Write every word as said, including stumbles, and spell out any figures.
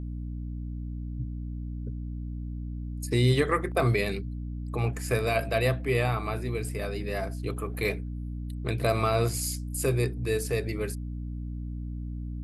Sí, yo creo que también como que se da- daría pie a más diversidad de ideas. Yo creo que mientras más se, de, de- se diversifique